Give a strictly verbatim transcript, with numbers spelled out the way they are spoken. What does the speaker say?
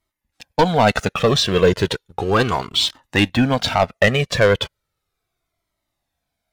Unlike the closely related guenons, they do not have any territorial